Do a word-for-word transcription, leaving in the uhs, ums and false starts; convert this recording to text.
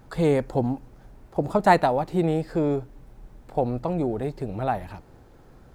โอเคผมผมเข้าใจแต่ว่าทีนี้คือผมต้องอยู่ได้ถึงเมื่อไหร่ครับ